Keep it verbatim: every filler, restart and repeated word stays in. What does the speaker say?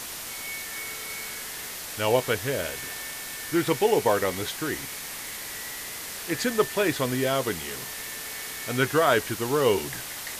Now up ahead, there's a boulevard on the street. It's in the place on the avenue, and the drive to the road.